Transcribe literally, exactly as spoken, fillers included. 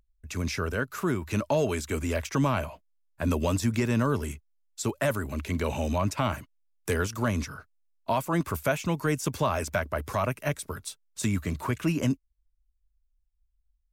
to ensure their crew can always go the extra mile, and the ones who get in early so everyone can go home on time. There's Grainger, offering professional-grade supplies backed by product experts so you can quickly and